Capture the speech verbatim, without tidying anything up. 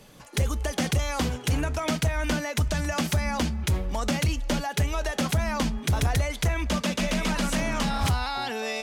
Le gusta el teteo, lindo como Teo, no le gustan los feos. Modelito la tengo de trofeo, págale el tempo que quiere maloneo.